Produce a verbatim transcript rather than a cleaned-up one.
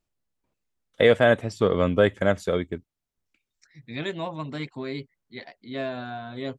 ايوه فعلا تحسه فان دايك في نفسه قوي كده. غير ان هو فان دايك هو ايه، يا يا يا